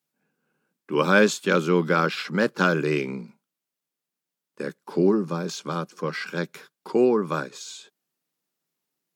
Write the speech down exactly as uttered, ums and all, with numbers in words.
Du heißt ja sogar Schmetterling. Der Kohlweiß ward vor Schreck kohlweiß.